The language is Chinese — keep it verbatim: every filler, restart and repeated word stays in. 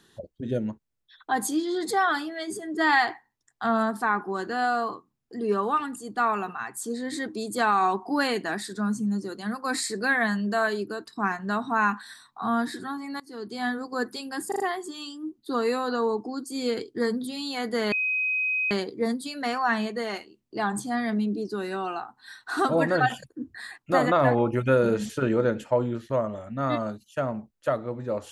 推荐吗？啊，其实是这样，因为现在呃法国的旅游旺季到了嘛，其实是比较贵的市中心的酒店。如果十个人的一个团的话，嗯、市中心的酒店如果订个三星左右的，我估计人均也得人均每晚也得两千人民币左右了。不哦，知道那是那大家。那我觉得嗯是有点超预算了。那像价格比较